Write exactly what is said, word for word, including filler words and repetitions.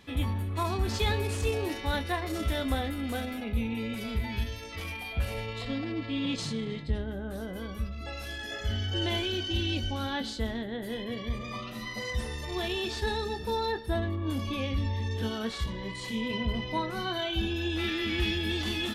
好像杏花站的蒙蒙雨，春的使者，美的化身，为生活增添着实情画意。